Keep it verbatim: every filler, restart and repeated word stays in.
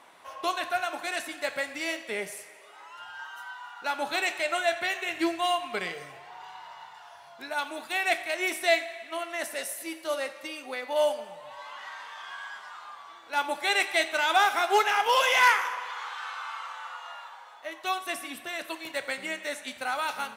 ¿Dónde están las mujeres independientes? Las mujeres que no dependen de un hombre. Las mujeres que dicen, no necesito de ti, huevón. Las mujeres que trabajan una bulla. Entonces, si ustedes son independientes y trabajan